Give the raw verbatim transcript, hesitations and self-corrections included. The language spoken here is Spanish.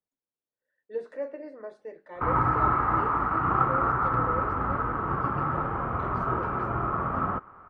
Los cráteres más cercanos son Einstein al oeste-noroeste y Picard al sureste.